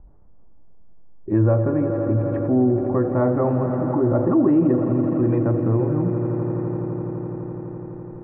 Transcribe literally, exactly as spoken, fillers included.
Exatamente, tem que, tipo, cortar já um monte de coisa. Até o whey, assim, suplementação,